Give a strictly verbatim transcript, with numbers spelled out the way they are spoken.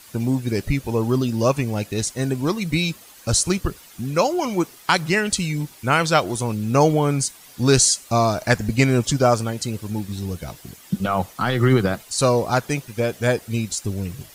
the movie that people are really loving like this, and to really be a sleeper. No one would, I guarantee you, Knives Out was on no one's list uh, at the beginning of two thousand nineteen for movies to look out for. No, I agree with that. So I think that that needs to win.